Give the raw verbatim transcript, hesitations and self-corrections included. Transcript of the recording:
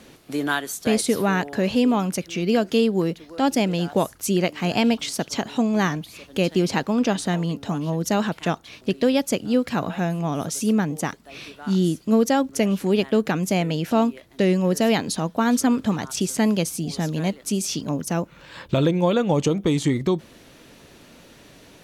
貝雪話：佢希望藉住呢個機會，多謝美國致力喺 M H 十七空難嘅調查工作上面同澳洲合作，亦都一直要求向俄羅斯問責。而澳洲政府亦都感謝美方對澳洲人所關心同埋切身嘅事上面咧支持澳洲。嗱，另外咧，外長貝雪亦都